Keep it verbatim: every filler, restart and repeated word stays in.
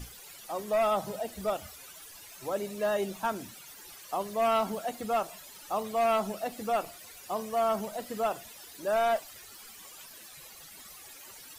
الله أكبر ولله الحمد. الله أكبر الله أكبر الله أكبر. لا